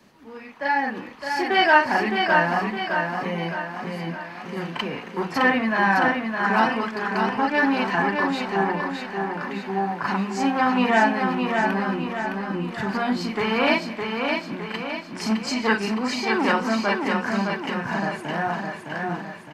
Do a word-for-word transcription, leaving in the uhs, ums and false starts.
뭐 일단 시대가 다르니까요. 다르니까요. 네, 네, 이렇게 옷차림이나 그런 것들은 확연히 다를 것이고, 그리고 강진영이라는 조선시대의 진취적인 후심 여성 같은 그런 느낌을 받았어요.